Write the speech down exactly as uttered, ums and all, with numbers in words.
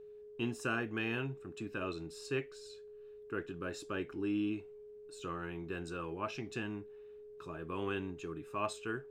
Inside Man from two thousand six, directed by Spike Lee, starring Denzel Washington, Clive Owen, Jodie Foster.